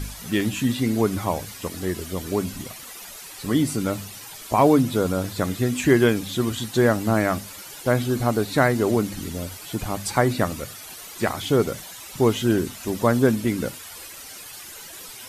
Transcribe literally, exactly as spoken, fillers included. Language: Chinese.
连续性问号种类的这种问题啊。什么意思呢？发问者呢想先确认是不是这样那样，但是他的下一个问题呢是他猜想的、假设的或是主观认定的。